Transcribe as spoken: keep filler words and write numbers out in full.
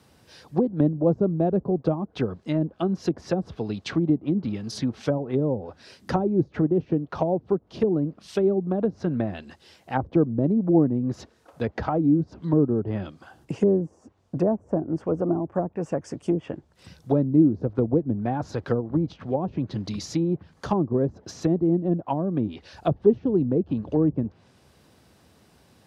Whitman was a medical doctor and unsuccessfully treated Indians who fell ill. Cayuse tradition called for killing failed medicine men. After many warnings, the Cayuse murdered him. His death sentence was a malpractice execution. When news of the Whitman massacre reached Washington, D C, Congress sent in an army, officially making Oregon